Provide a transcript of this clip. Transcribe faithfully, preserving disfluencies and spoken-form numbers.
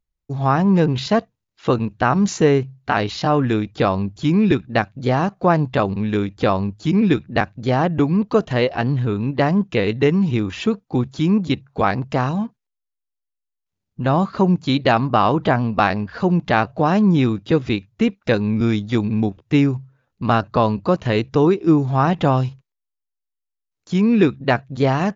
Hóa ngân sách. Phần tám C. Tại sao lựa chọn chiến lược đặt giá quan trọng? Lựa chọn chiến lược đặt giá đúng có thể ảnh hưởng đáng kể đến hiệu suất của chiến dịch quảng cáo. Nó không chỉ đảm bảo rằng bạn không trả quá nhiều cho việc tiếp cận người dùng mục tiêu, mà còn có thể tối ưu hóa roi. Chiến lược đặt giá